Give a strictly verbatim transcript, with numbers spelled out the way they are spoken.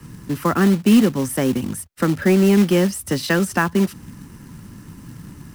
For unbeatable savings, from premium gifts to show-stopping